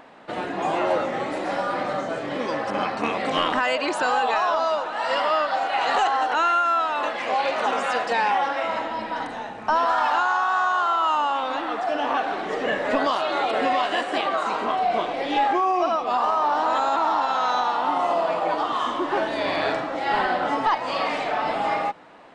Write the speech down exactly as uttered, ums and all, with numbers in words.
How did your solo go? Oh! Oh! Sit down. Oh! Oh! It's gonna happen. It's gonna happen. Come on. Come on. That's it. See, come on. Come on. Boom! Oh!